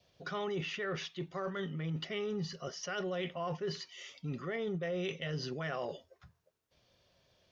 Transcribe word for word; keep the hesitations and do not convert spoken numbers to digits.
County Sheriff's Department maintains a satellite office in Green Bay as well.